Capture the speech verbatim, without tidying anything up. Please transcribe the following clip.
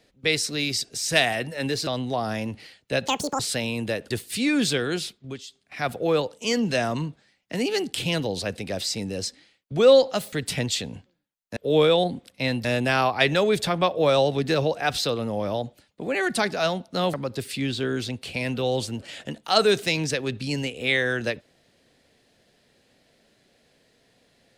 basically said, and this is online, that there are people saying that diffusers, which have oil in them, and even candles, I think I've seen this, will affect retention. Oil, and uh, now I know we've talked about oil. We did a whole episode on oil, but we never talked, I don't know about diffusers and candles and, and other things that would be in the air that